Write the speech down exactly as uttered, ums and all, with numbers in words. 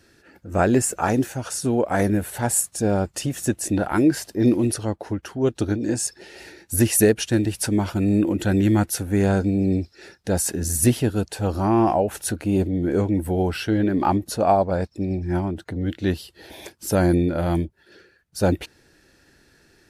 weil es einfach so eine fast äh, tiefsitzende Angst in unserer Kultur drin ist, sich selbstständig zu machen, Unternehmer zu werden, das sichere Terrain aufzugeben, irgendwo schön im Amt zu arbeiten, ja, und gemütlich sein ähm, sein